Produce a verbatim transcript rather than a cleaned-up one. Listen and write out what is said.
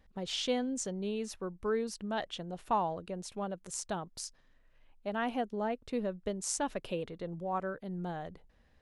My shins and knees were bruised much in the fall against one of the stumps, and I had like to have been suffocated in water and mud.